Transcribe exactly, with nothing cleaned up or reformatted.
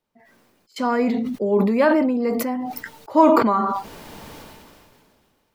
Şair orduya ve millete korkma